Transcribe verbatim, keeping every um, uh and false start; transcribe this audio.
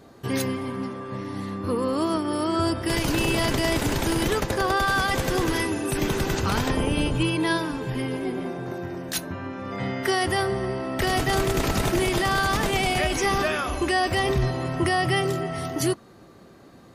हो कहीं अगर तू रुका तो मंजिल आएगी ना फिर, कदम कदम मिलाए जा गगन गगन झुक